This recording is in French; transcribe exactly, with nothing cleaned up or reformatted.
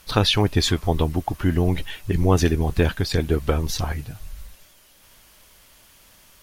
L'illustration était cependant beaucoup plus longue et moins élémentaire que celle de Burnside.